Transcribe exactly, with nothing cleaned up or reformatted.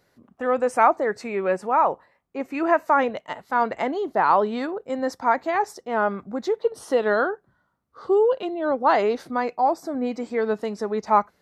throw this out there to you as well. If you have find, found any value in this podcast, um, would you consider who in your life might also need to hear the things that we talk